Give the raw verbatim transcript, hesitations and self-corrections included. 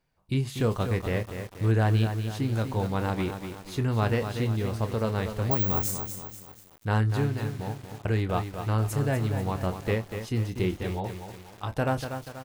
一生かけて無駄に神学を学び、死ぬまで真理を悟らない人もいます。何十年もあるいは何世代にもわたって信じていても、新しく